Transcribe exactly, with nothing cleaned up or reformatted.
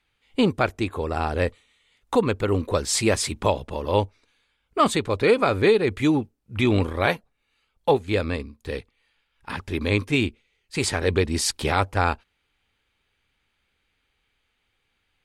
In particolare, come per un qualsiasi popolo, non si poteva avere più di un re, ovviamente, altrimenti si sarebbe rischiata